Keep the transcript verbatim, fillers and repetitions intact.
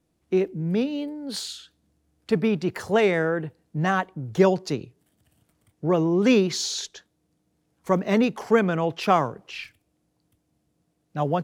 It means to be declared not guilty, released from any criminal charge. Now, once